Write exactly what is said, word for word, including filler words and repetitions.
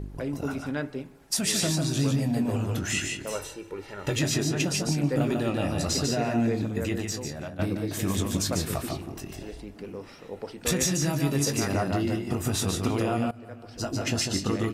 Hay un condicionante, což samozřejmě nemohl tušit. Takže se zúčastnil pravidelného zasedání vědecké rady filozofické fakulty. Předseda vědecké rady profesor Trojan za účasti